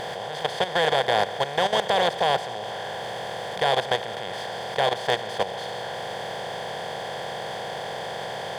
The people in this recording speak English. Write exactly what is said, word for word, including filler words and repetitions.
This was so great about God. When no one thought it was possible, God was making peace. God was saving souls.